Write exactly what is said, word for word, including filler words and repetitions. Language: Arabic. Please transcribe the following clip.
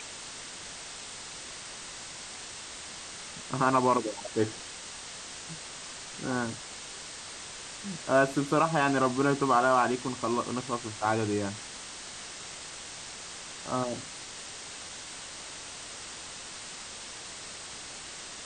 انا برضه على فكره. آه. بس بصراحه يعني ربنا يتوب عليا وعليكم ونخلص ونخلص من السعاده دي يعني. اه